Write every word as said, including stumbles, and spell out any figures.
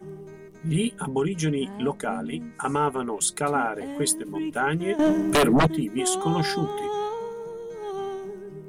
Gli aborigeni locali amavano scalare queste montagne per motivi sconosciuti.